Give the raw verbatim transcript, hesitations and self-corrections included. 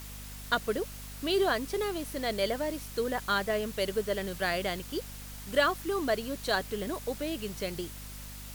అప్పుడు, మీరు అంచనా వేసిన నెలవారీ స్థూల ఆదాయం పెరుగుదలను వ్రాయడానికి గ్రాఫ్లు మరియు చార్టులను ఉపయోగించండి.